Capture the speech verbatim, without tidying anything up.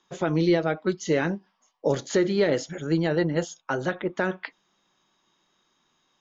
familia bakoitzean, hortzeria ezberdina denez, aldaketak